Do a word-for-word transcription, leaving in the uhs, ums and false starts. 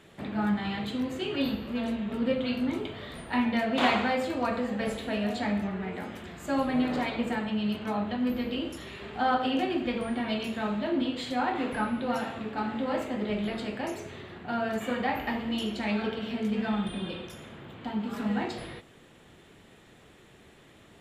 Choosy, we'll, we'll do the treatment and uh, we'll advise you what is best for your childhood matter. So when your child is having any problem with the teeth, uh, even if they don't have any problem, make sure you come to our, you come to us for the regular checkups uh, so that అది మీ చైల్డ్కి హెల్తీగా ఉంటుంది. Thank you so much.